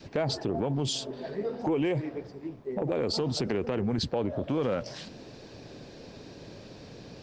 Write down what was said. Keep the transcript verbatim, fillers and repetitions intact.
Castro, vamos colher a avaliação do secretário municipal de Cultura.